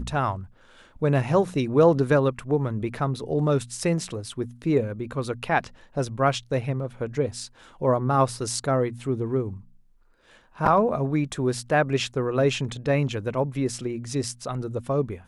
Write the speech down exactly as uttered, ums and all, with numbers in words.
town, when a healthy, well-developed woman becomes almost senseless with fear because a cat has brushed the hem of her dress or a mouse has scurried through the room? How are we to establish the relation to danger that obviously exists under the phobia?